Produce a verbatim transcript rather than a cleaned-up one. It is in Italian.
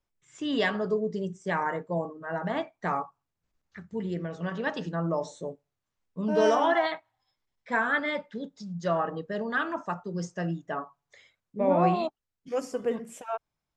Sì, hanno dovuto iniziare con una lametta a pulirmelo, sono arrivati fino all'osso. Un Eh, dolore cane tutti i giorni. Per un anno ho fatto questa vita. Poi, no, posso pensare.